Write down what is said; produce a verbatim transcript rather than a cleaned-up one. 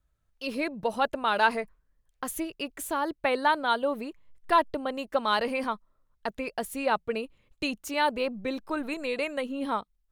ਇਹ ਬਹੁਤ ਮਾੜਾ ਹੈ! ਅਸੀਂ ਇੱਕ ਸਾਲ ਪਹਿਲਾਂ ਨਾਲੋਂ ਵੀ ਘੱਟ ਮਨੀ ਕਮਾ ਰਹੇ ਹਾਂ, ਅਤੇ ਅਸੀਂ ਆਪਣੇ ਟੀਚਿਆਂ ਦੇ ਬਿਲਕੁਲ ਵੀ ਨੇੜੇ ਨਹੀਂ ਹਾਂ।